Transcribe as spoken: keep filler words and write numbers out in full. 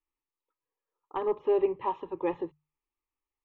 I'm observing passive-aggressive